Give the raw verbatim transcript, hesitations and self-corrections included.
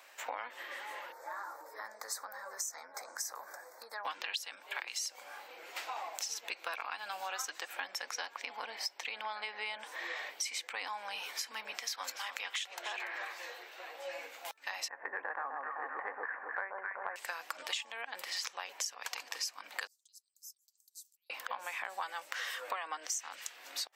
four, and this one have the same thing, so either one they're same price. So this is Big Bottle. I don't know what is the difference exactly. What is three in one leave-in, sea spray only, so maybe this one might be actually better. Guys, I figured that out. This is very like a conditioner, and this is light, so I think this one, because I'm just gonna spray on my hair when I'm, when I'm on the sun. So